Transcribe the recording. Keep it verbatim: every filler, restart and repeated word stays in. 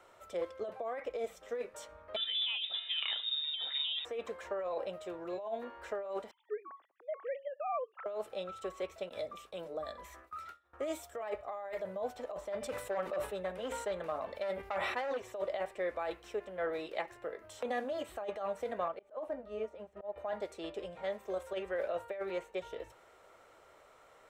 The bark is stripped to curl into long curled twelve inch to sixteen inch in length. These stripes are the most authentic form of Vietnamese cinnamon and are highly sought after by culinary experts. Vietnamese Saigon cinnamon is often used in small quantity to enhance the flavor of various dishes.